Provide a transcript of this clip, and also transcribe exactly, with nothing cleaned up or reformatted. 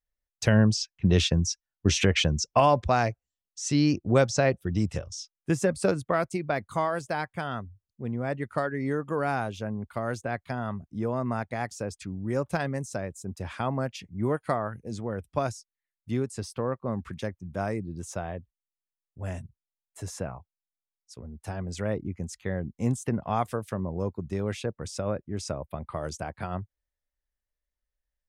Terms, conditions, restrictions all apply. See website for details. This episode is brought to you by Cars dot com. When you add your car to your garage on Cars dot com, you'll unlock access to real-time insights into how much your car is worth. Plus, view its historical and projected value to decide when to sell. So when the time is right, you can secure an instant offer from a local dealership or sell it yourself on Cars dot com.